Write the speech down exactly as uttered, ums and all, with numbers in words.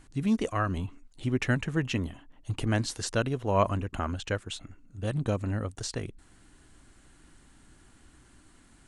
Leaving the Army, he returned to Virginia and commenced the study of law under Thomas Jefferson, then governor of the state.